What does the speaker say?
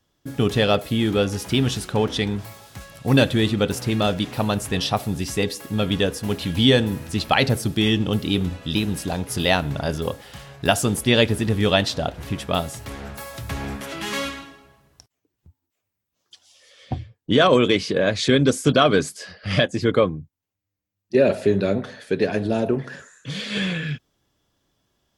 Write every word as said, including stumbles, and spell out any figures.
Hypnotherapie, über systemisches Coaching und natürlich über das Thema, wie kann man es denn schaffen, sich selbst immer wieder zu motivieren, sich weiterzubilden und eben lebenslang zu lernen. Also lasst uns direkt ins Interview reinstarten. Viel Spaß. Ja, Ulrich, schön, dass du da bist. Herzlich willkommen. Ja, vielen Dank für die Einladung.